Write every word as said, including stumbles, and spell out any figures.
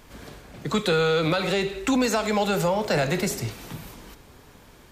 Écoute, euh, malgré tous mes arguments de vente, elle a détesté.